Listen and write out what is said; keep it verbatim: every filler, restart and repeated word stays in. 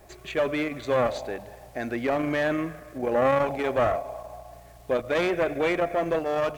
shall be exhausted, and the young men will all give up. But they that wait upon the Lord